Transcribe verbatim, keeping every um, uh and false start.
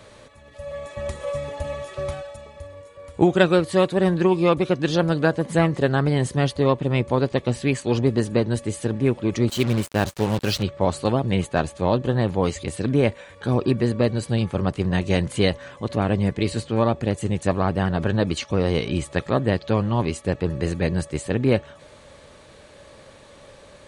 U Kragujevcu je otvoren drugi objekat državnog data centra namenjen smeštaju opreme i podataka svih službi bezbednosti Srbije, uključujući Ministarstvo unutrašnjih poslova, Ministarstvo odbrane, Vojske Srbije, kao i Bezbednosno-informativne agencije. Otvaranju je prisustvovala predsjednica vlade Ana Brnabić, koja je istakla da je to novi stepen bezbednosti Srbije